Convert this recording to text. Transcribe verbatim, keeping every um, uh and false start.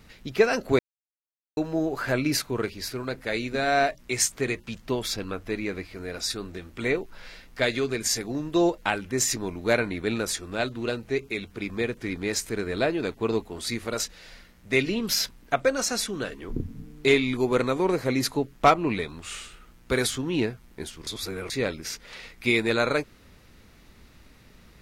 Y quedan cuentas cómo Jalisco registró una caída estrepitosa en materia de generación de empleo. Cayó del segundo al décimo lugar a nivel nacional durante el primer trimestre del año, de acuerdo con cifras del I M S S. Apenas hace un año, el gobernador de Jalisco, Pablo Lemus, presumía en sus redes sociales que en el arranque